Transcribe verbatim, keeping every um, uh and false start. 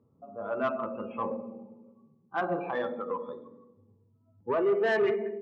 بعلاقة الحب. هذه الحياة الروحية. ولذلك